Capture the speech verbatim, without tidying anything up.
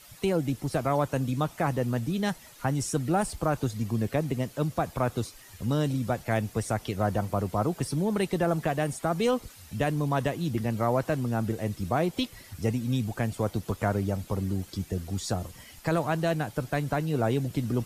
Hotel di pusat rawatan di Makkah dan Madinah hanya sebelas peratus digunakan dengan empat peratus melibatkan pesakit radang paru-paru. Kesemua mereka dalam keadaan stabil dan memadai dengan rawatan mengambil antibiotik. Jadi ini bukan suatu perkara yang perlu kita gusar. Kalau anda nak tertanya-tanya lah, ya mungkin belum